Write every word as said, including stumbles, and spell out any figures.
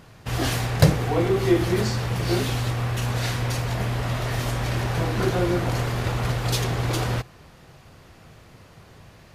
Were you okay, please? Good.